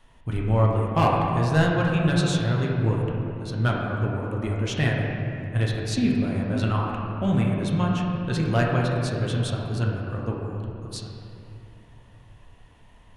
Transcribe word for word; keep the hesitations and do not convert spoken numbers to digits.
What he morally ought is then what he necessarily would, as a member of the world of the understanding, and is conceived by him as an ought, only inasmuch as he likewise considers himself as a member of the world of sight.